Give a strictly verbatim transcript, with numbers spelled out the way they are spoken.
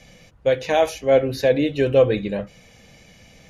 و کفش و روسری جدا بگیرم